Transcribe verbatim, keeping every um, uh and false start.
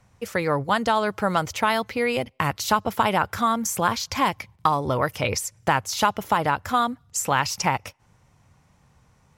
For your one dollar per month trial period at shopify.com slash tech, all lowercase. That's shopify.com slash tech.